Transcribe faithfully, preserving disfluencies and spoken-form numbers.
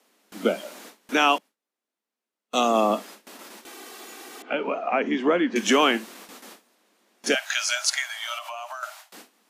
bet. Now, uh, I, I, he's ready to join Ted Kaczynski, the Unabomber,